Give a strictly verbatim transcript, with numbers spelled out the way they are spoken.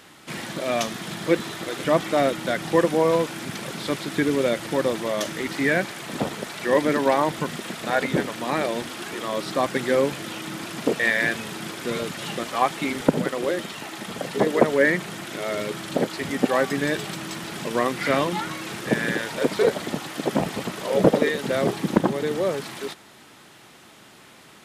uh, put dropped that, that quart of oil, substituted with a quart of uh, A T F, drove it around for not even a mile, you know, stop and go, and the, the knocking went away. It went away. Uh, continued driving it around town, and that's it. Hopefully that's what it was. Just